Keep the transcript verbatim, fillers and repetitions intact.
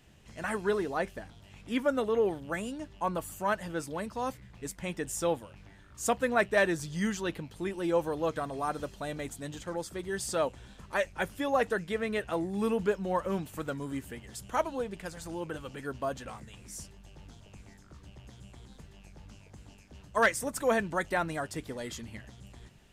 And I really like that. Even the little ring on the front of his loincloth is painted silver. Something like that is usually completely overlooked on a lot of the Playmates Ninja Turtles figures, so I, I feel like they're giving it a little bit more oomph for the movie figures. Probably because there's a little bit of a bigger budget on these. Alright, so let's go ahead and break down the articulation here.